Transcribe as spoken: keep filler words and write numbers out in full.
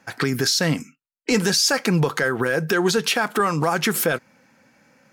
exactly the same. In the second book I read, there was a chapter on Roger Federer.